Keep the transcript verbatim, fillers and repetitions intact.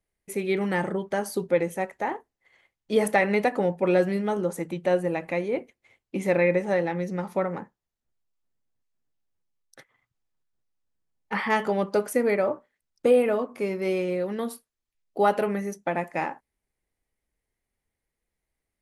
seguir una ruta súper exacta y hasta neta como por las mismas losetitas de la calle y se regresa de la misma forma. Ajá, como toque severo, pero que de unos cuatro meses para acá